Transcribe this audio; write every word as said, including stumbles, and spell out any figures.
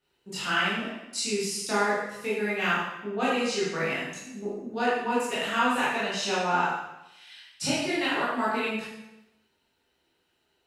Time to start figuring out what is your brand? W what what's gonna how is that gonna show up? Take your network marketing